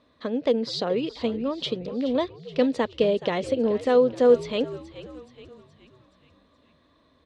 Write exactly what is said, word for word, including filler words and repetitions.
肯定水係安全飲用呢？今集嘅解釋澳洲就請